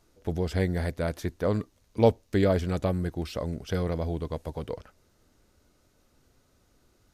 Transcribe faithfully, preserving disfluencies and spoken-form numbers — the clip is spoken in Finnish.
voisi hengähetää, että sitten on loppiaisena tammikuussa on seuraava huutokauppa kotona.